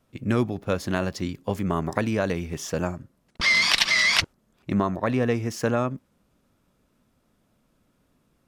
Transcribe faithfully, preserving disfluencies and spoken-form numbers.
noble personality of Imam Ali alayhi salam. Imam Ali alayhi salam